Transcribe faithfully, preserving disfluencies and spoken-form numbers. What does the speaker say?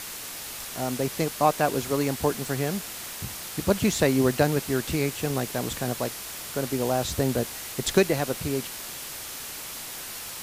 Um, they th- thought that was really important for him. What did you say? You were done with your T H M? Like that was kind of like going to be the last thing, but it's good to have a P H D.